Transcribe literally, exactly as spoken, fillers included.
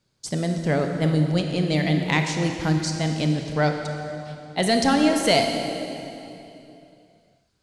them in the throat. Then we went in there and actually punched them in the throat. As Antonio said,